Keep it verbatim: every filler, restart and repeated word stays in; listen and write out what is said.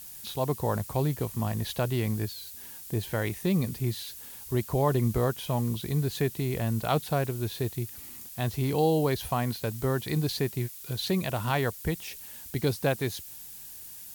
Slobberkorn, a colleague of mine, is studying this this very thing, and he's recording bird songs in the city and outside of the city, and he always finds that birds in the city uh, sing at a higher pitch, because that is